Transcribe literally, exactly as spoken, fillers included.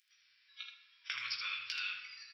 From what about the